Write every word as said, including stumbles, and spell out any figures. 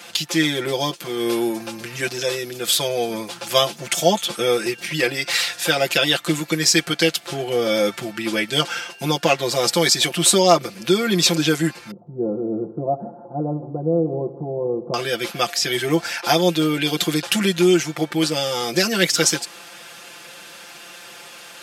quitter l'Europe euh, au milieu des années mille neuf cent vingt ou trente euh, et puis aller faire la carrière que vous connaissez peut-être pour, euh, pour Billy Wilder. On en parle dans un instant et c'est surtout Sorab de l'émission Déjà Vu qui euh, sera à la manœuvre pour euh, parler avec Marc Cerisolo. Avant de les retrouver tous les deux, je vous propose un dernier extrait cette